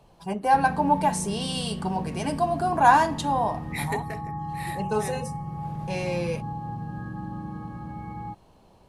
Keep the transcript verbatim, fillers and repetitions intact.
La gente habla como que así, como que tienen como que un rancho, ¿no? Claro. Entonces, eh,